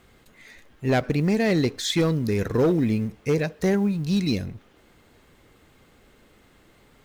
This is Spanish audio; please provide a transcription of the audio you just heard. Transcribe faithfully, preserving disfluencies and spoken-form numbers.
La primera elección de Rowling era Terry Gilliam.